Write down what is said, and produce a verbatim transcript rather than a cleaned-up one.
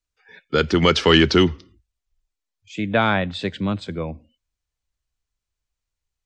That too much for you, too? She died six months ago.